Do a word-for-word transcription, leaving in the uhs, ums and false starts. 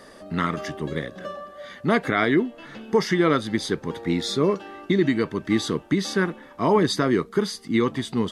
naročitog reda. Na kraju, pošiljalac bi se potpisao ili bi ga potpisao pisar, a ovaj stavio krst i otisnuo